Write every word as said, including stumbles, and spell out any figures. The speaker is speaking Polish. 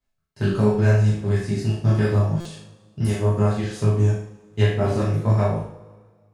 Tylko oględnie powiedz jej smutną wiadomość. Nie wyobrazisz sobie, jak bardzo mnie kochała.